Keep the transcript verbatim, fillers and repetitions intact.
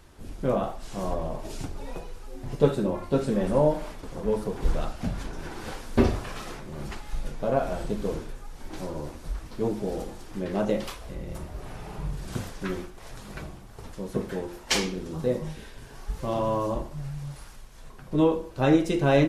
では一つの一つ目のろうそくがから出ておるよんこめまで、えー、ろうそくを振っているので、あこの第一第